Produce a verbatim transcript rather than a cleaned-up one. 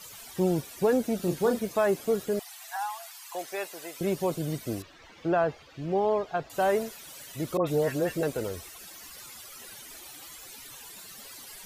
to twenty to twenty-five percent down compared to the three forty D two, plus more uptime because you have less maintenance.